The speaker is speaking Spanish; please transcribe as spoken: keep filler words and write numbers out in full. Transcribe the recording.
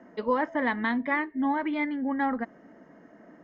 Cuando llegó a Salamanca no había ninguna organización.